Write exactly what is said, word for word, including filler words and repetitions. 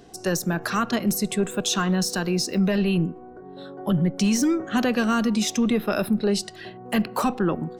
das Mercator Institute for China Studies in Berlin. Und mit diesem hat er gerade die Studie veröffentlicht, Entkopplung,